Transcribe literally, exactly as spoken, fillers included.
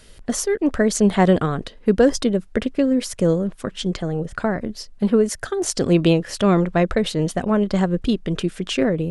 A certain person had an aunt who boasted of particular skill in fortune-telling with cards, and who was constantly being stormed by persons that wanted to have a peep into futurity.